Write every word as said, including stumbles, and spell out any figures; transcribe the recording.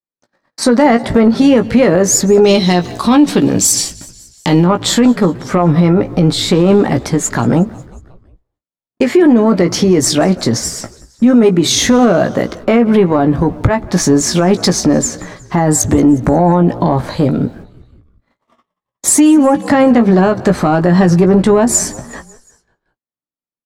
so that when he appears, we may have confidence and not shrink from him in shame at his coming. If you know that he is righteous, you may be sure that everyone who practices righteousness has been born of him. See what kind of love the Father has given to us,